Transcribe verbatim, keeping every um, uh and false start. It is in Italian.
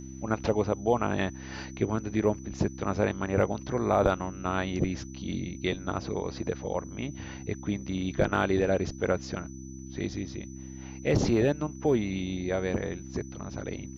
Un'altra cosa buona è che quando ti rompi il setto nasale in maniera controllata non hai rischi che il naso si deformi e quindi i canali della respirazione. Sì, sì, sì. Eh sì, e non puoi avere il setto nasale intimo.